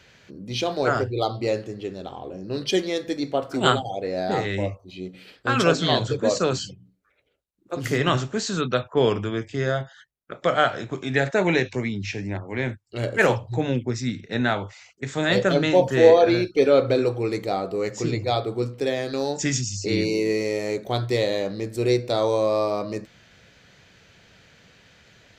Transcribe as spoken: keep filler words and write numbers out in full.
Diciamo è Ah. proprio l'ambiente in generale. Non c'è niente di Ah, particolare, eh, a okay. Portici. Non c'è Allora s no, su niente questo s Portici. okay, no, su questo so d'accordo perché a a pa a in realtà quella è provincia di Napoli, eh, Eh, sì. però comunque sì, è Napo e È è un po' fondamentalmente, ehm fuori, però è bello collegato. È sì. collegato col treno Sì, sì, sì, sì. e quant'è? Mezz'oretta o me